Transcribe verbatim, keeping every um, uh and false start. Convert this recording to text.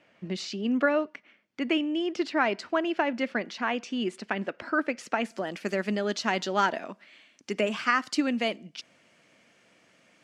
Machine broke? Did they need to try twenty-five different chai teas to find the perfect spice blend for their vanilla chai gelato? Did they have to invent